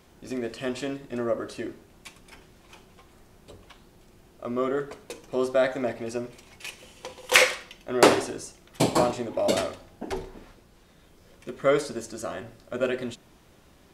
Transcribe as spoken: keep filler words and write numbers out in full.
using the tension in a rubber tube. A motor pulls back the mechanism and releases, launching the ball out. The pros to this design are that it can